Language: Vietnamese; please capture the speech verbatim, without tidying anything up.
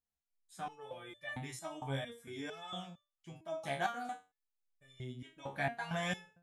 Xong rồi càng đi sâu về phía trung tâm trái đất á, thì nhiệt độ càng tăng lên.